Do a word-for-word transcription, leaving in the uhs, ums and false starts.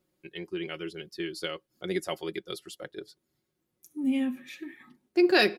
including others in it too. So I think it's helpful to get those perspectives. Yeah, for sure. I think a